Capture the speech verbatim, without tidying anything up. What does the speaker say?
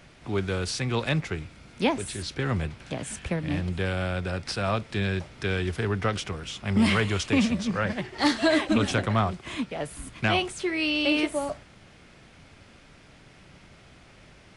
with a single entry. Yes. Which is Pyramid. Yes, Pyramid. And uh, that's out at uh, your favorite drugstores. I mean, radio stations, right? Go check them out. Yes. Now, thanks, Therese. Thank you, Paul.